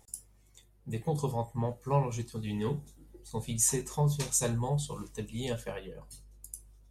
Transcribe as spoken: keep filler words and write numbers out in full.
Des contreventements plan longitudinaux sont fixés transversalement sur le tablier inférieur.